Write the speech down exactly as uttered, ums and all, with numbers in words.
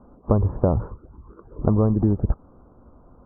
bunch of stuff. I'm going to do a tutorial.